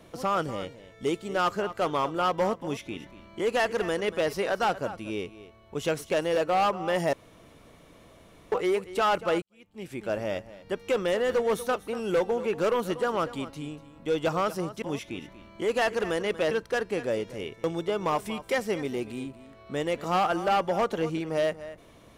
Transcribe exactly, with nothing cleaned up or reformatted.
आसान है, लेकिन आखिरत का मामला बहुत मुश्किल। ये कहकर मैंने पैसे अदा कर दिए। वो शख्स कहने लगा, मैं है तो एक चारपाई की इतनी फिक्र है, जबकि मैंने तो वो सब इन लोगों के घरों से जमा की थी जो यहाँ से मुश्किल। ये कहकर मैंने पैसे करके गए थे, तो मुझे माफी कैसे मिलेगी? मैंने कहा, अल्लाह बहुत रहीम है,